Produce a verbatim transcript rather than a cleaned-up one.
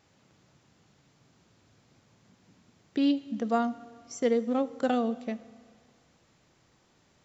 би два серебро караоке